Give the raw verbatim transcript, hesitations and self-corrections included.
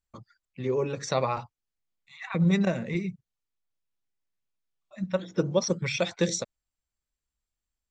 اللي يقول لك سبعة. يا عمنا ايه؟ انت رايح تتبسط مش رايح تخسر.